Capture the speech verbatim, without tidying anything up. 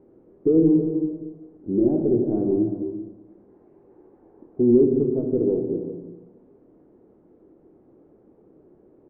pero me apresaron, fui hecho sacerdote.